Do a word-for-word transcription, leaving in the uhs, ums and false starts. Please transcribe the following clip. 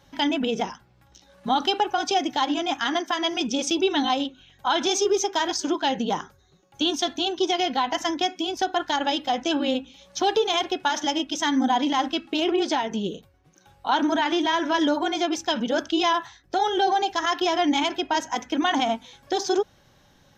करने भेजा। मौके पर पहुंचे अधिकारियों ने आनन फानन में जेसीबी मंगाई और जेसीबी से कार्य शुरू कर दिया। तीन सौ तीन की जगह गाटा संख्या तीन सौ पर कार्रवाई करते हुए छोटी नहर के पास लगे किसान मुरारी लाल के पेड़ भी उजाड़ दिए और मुरारी लाल व लोगों ने जब इसका विरोध किया तो उन लोगों ने कहा कि अगर नहर के पास अतिक्रमण है तो शुरू